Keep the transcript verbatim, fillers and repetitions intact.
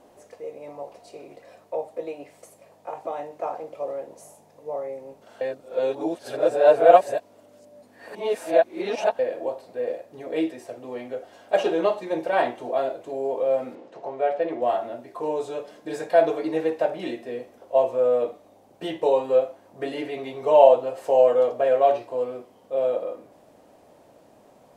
It's clearly a multitude of beliefs. I find that intolerance worrying. What the new atheists are doing, actually they're not even trying to uh, to um, to convert anyone, because uh, there is a kind of inevitability of uh, people uh, believing in God for uh, biological uh,